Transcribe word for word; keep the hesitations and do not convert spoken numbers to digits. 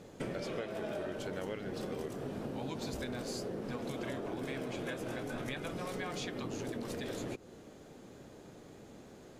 aspektų, kurių čia nevardinsiu dabar. O Lupsis tai nes dėl tų trijų pralaimėjimų šilės, kad namie dar nelaimėjo, šiaip toks žaidimo stilius.